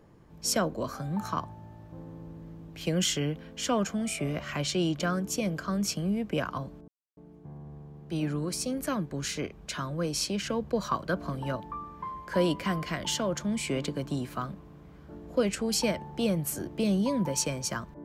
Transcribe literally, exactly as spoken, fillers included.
效果很好。平时少冲穴还是一张健康晴雨表，比如心脏不适、肠胃吸收不好的朋友，可以看看少冲穴这个地方，会出现变紫变硬的现象。